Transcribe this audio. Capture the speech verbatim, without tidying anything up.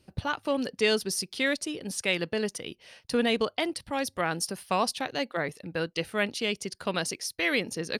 a platform that deals with security and scalability to enable enterprise brands to fast-track their growth and build differentiated commerce experiences